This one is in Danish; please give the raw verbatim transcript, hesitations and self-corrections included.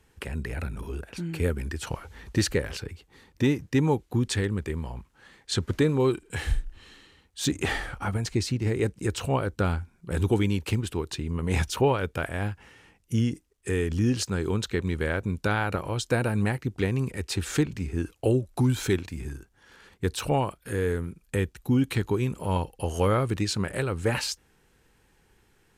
gerne lære dig noget. Altså, mm. kære ven, det tror jeg. Det skal jeg altså ikke. Det, det må Gud tale med dem om. Så på den måde... Så, ej, hvordan skal jeg sige det her? Jeg, jeg tror, at der... Altså, nu går vi ind i et kæmpestort tema, men jeg tror, at der er i øh, lidelsen og i ondskaben i verden, der er der også der er der en mærkelig blanding af tilfældighed og gudfældighed. Jeg tror, øh, at Gud kan gå ind og, og røre ved det, som er aller værst